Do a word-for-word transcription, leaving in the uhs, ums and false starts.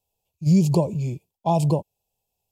You've got you. I've got